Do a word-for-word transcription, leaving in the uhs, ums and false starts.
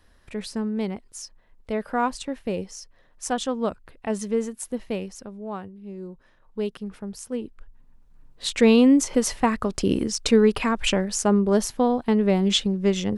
After some minutes, there crossed her face such a look as visits the face of one who, waking from sleep, strains his faculties to recapture some blissful and vanishing vision.